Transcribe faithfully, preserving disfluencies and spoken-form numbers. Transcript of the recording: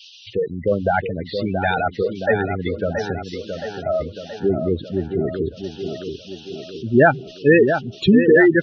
and going back and like seeing that after everything that he's done since, um, was, was, was really cool. Yeah, it, yeah, two very different